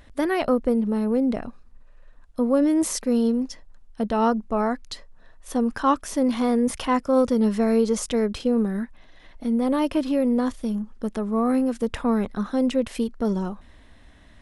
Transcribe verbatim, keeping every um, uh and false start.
Then I opened my window. A woman screamed, a dog barked, some cocks and hens cackled in a very disturbed humor, and then I could hear nothing but the roaring of the torrent a hundred feet below.